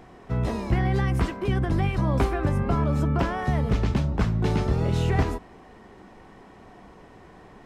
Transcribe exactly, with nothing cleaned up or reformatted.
And Billy likes to peel the labels from his bottles of bud.